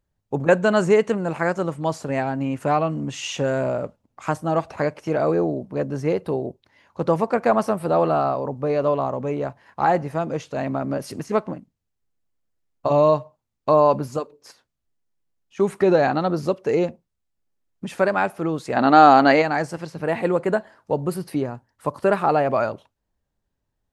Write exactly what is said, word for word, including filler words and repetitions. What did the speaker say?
وبجد انا زهقت من الحاجات اللي في مصر، يعني فعلا مش حاسس ان انا رحت حاجات كتير قوي وبجد زهقت. وكنت بفكر كده مثلا في دولة أوروبية، دولة عربية عادي، فاهم؟ قشطة يعني، ما ما- سيبك من. اه اه بالظبط. شوف كده يعني انا بالظبط ايه، مش فارق معايا الفلوس، يعني انا انا ايه، انا عايز اسافر سفرية حلوة كده واتبسط فيها، فاقترح عليا بقى يلا.